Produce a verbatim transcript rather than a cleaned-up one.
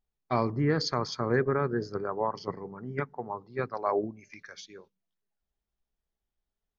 El dia se'l celebra des de llavors a Romania com el dia de la unificació.